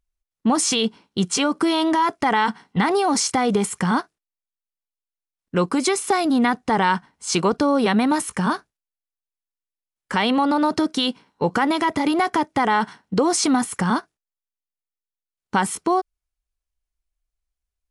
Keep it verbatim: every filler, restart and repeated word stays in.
もしいちおくえんがあったら何をしたいですか？ろくじゅっさいになったら仕事を辞めますか？買い物の時お金が足りなかったらどうしますか？パスポート